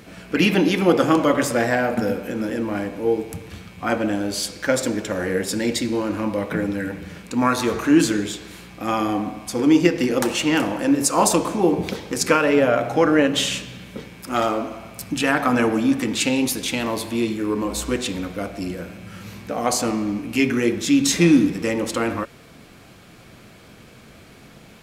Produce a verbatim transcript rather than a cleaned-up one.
But even even with the humbuckers that I have the, in the in my old Ibanez custom guitar here, it's an A T one humbucker and they're DiMarzio Cruisers. Um, so let me hit the other channel, and it's also cool. It's got a, a quarter inch uh, jack on there where you can change the channels via your remote switching. And I've got the uh, the awesome Gig Rig G two, the Daniel Steinhardt.